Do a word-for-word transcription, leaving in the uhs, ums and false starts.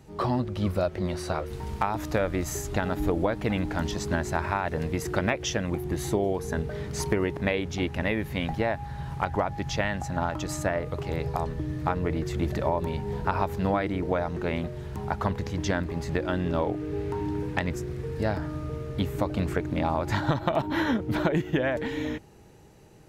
Can't give up in yourself. After this kind of awakening consciousness I had and this connection with the source and spirit magic and everything, yeah, I grabbed the chance and I just say, okay, um, I'm ready to leave the army. I have no idea where I'm going. I completely jump into the unknown. And it's, yeah, it fucking freaked me out. But yeah.